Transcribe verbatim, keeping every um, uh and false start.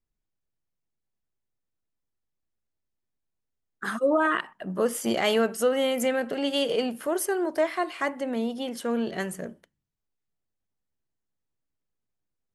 هو بصي، ايوه بالظبط، يعني زي ما تقولي ايه الفرصة المتاحة لحد ما يجي الشغل الانسب.